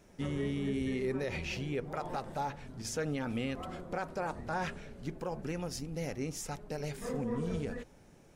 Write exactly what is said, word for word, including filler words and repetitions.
de energia, para tratar de saneamento, para tratar de problemas inerentes à telefonia.